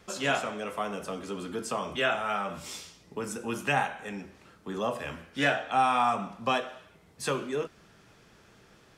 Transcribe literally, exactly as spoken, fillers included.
Yeah. So I'm gonna find that song because it was a good song. Yeah. Um, was was that, and we love him. Yeah. Um, but so you.